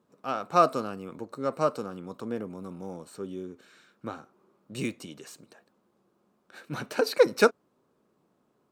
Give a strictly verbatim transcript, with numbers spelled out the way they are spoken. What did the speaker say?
あパートナーに僕がパートナーに求めるものもそういうまあビューティーですみたいなまあ確かにちょっと